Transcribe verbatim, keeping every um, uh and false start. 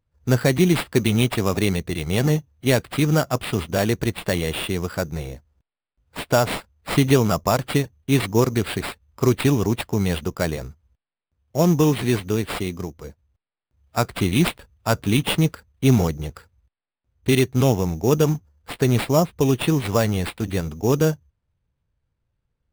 находились в кабинете во время перемены и активно обсуждали предстоящие выходные. Стас сидел на парте и, сгорбившись, крутил ручку между колен. Он был звездой всей группы. Активист, отличник и модник. Перед Новым годом Станислав получил звание «Студент года»,